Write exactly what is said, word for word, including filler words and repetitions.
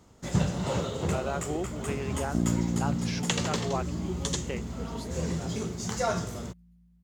Badago gure herrian lan sustagoak egiten dituzten.